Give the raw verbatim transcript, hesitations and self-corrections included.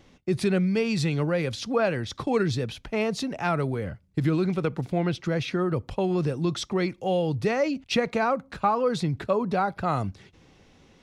It's an amazing array of sweaters, quarter zips, pants, and outerwear. If you're looking for the performance dress shirt or polo that looks great all day, check out collars and co dot com.